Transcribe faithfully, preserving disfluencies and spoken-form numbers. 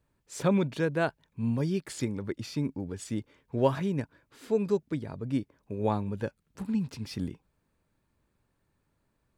ꯁꯃꯨꯗ꯭ꯔꯗ ꯃꯌꯦꯛ ꯁꯦꯡꯂꯕ ꯏꯁꯤꯡ ꯎꯕꯁꯤ ꯋꯥꯍꯩꯅ ꯐꯣꯡꯗꯣꯛꯄ ꯌꯥꯕꯒꯤ ꯋꯥꯡꯃꯗ ꯄꯨꯛꯅꯤꯡ ꯆꯤꯡꯁꯤꯜꯂꯤ ꯫